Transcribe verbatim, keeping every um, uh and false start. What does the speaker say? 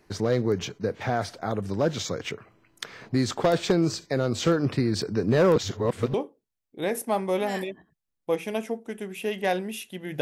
language that passed out of the legislature. These questions and uncertainties that narrow. Resmen böyle hani başına çok kötü bir şey gelmiş gibi